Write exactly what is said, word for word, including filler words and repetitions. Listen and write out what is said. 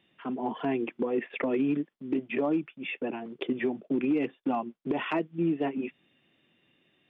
هماهنگ با اسرائیل به جایی پیش برن که جمهوری اسلام به حدی ضعیف